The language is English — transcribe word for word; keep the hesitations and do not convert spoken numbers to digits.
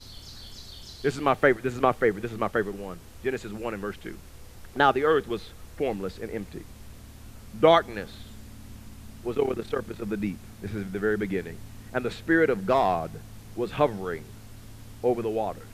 This is my favorite. This is my favorite. This is my favorite one. Genesis one and verse two. Now the earth was formless and empty. Darkness was over the surface of the deep. This is the very beginning. And the Spirit of God was hovering over the waters.